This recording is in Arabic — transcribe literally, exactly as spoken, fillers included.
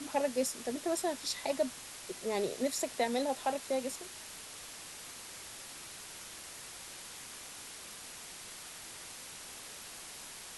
بحرك جسمي. طب انت مثلا مفيش حاجة ب- يعني نفسك تعملها تحرك فيها جسمك؟